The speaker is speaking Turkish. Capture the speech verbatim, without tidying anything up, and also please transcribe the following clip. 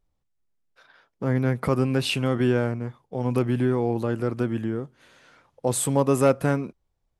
Aynen, kadın da Shinobi yani. Onu da biliyor, o olayları da biliyor. Asuma da zaten